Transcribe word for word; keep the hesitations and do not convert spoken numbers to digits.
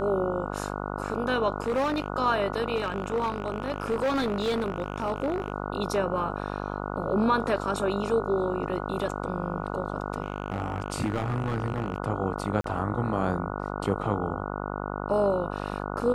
어 근데 막 그러니까 애들이 안 좋아한 건데 그거는 이해는 못하고 이제 막 어, 엄마한테 가서 이러고 이랬, 이랬던 것 같아. 아, 지가 한 건 생각 못하고 지가 다 한 것만 기억하고. 어, 그